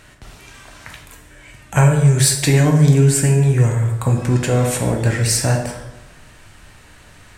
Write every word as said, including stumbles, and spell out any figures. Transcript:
Are you still using your computer for the reset?